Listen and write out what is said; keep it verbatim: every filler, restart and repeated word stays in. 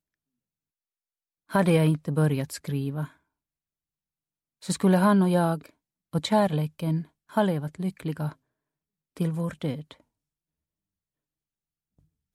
Hade jag inte börjat skriva, så skulle han och jag och kärleken ha levat lyckliga till vår död.